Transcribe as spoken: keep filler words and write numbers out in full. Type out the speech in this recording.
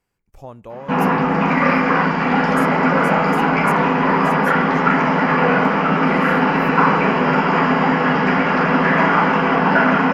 Pendant.